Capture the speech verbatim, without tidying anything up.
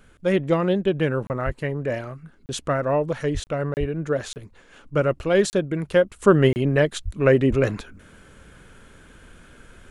They had gone into dinner when I came down, despite all the haste I made in dressing, but a place had been kept for me next Lady Linton.